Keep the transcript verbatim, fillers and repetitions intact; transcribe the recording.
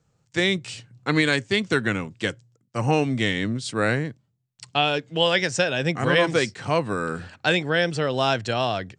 think. I mean, I think they're gonna get the home games, right? Uh, well, like I said, I think I Rams, don't know if they cover. I think Rams are a live dog,